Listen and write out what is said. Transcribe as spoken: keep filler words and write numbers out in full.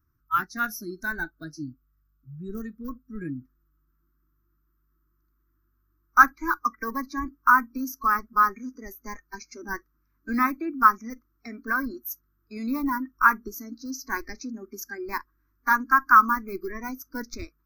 आचारसंहिता लागपाची. Bureau report prudent. अठरा ऑक्टोबरच्यान आठ दीस गोंयांत बालरथ रस्त्यार आसच्यो नात. युनायटेड बालरथ एम्प्लॉईज युनियनान आठ दिसांची स्ट्रायकाची नोटीस काढल्या. तांकां कामार रेग्युलरायज करचे